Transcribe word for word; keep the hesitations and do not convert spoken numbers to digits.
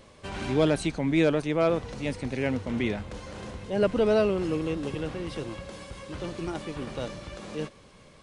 Igual así con vida lo has llevado, tienes que entregarme con vida. Es la pura verdad lo, lo, lo que le estoy diciendo. No tengo nada que ocultar.